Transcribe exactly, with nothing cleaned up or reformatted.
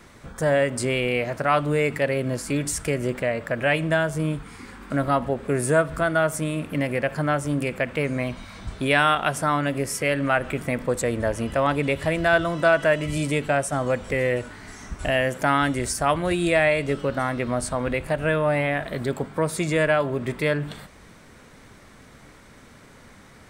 त जे हथरादुए करे इन सीड्स के जेका कढाईंदासीं उन खां पोइ प्रिज़र्व कंदासीं इन खे रखंदासीं के कटे में या असां उन खे सेल मार्केट ताईं पहुचाईंदासीं। तव्हांखे ॾेखारींदा हलूं था त अॼु जी जेका असां वटि तव्हांजे साम्हूं ई आहे जेको तव्हांजे मां साम्हूं ॾेखारे रहियो आहियां जेको प्रोसीजर आहे उहो डिटेल